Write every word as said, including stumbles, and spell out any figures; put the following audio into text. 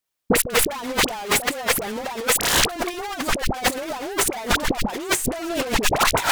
Este año se realiza la Universidad Mundialista. Continúa su preparación en la búsqueda de nuestro país dos mil veinticuatro.